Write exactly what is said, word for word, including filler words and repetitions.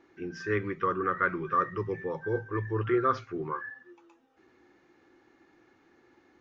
In seguito ad una caduta, dopo poco, l'opportunità sfuma.